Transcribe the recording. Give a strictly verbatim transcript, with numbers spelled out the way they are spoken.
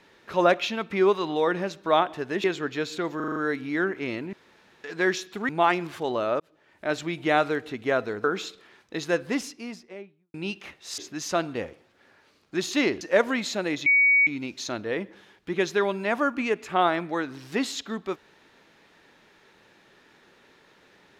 collection of people the Lord has brought to this, as we're just over a year in, there's three mindful of as we gather together. First is that this is a unique this Sunday. This is, every Sunday is a unique Sunday, because there will never be a time where this group of